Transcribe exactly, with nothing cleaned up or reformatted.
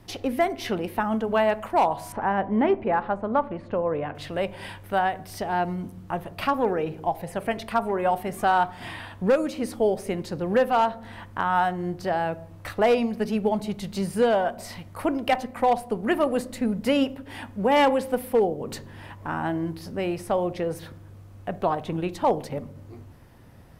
eventually found a way across. Uh, Napier has a lovely story actually, that um, a cavalry officer, a French cavalry officer, rode his horse into the river and uh, claimed that he wanted to desert. He couldn't get across, the river was too deep, where was the ford? And the soldiers obligingly told him.